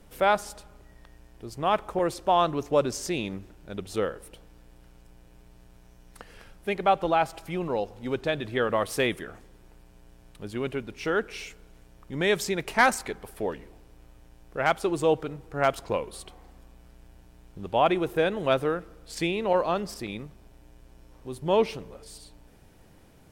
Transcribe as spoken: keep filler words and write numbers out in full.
confessed does not correspond with what is seen and observed. Think about the last funeral you attended here at Our Savior. As you entered the church, you may have seen a casket before you. Perhaps it was open, perhaps closed. And the body within, whether seen or unseen, was motionless.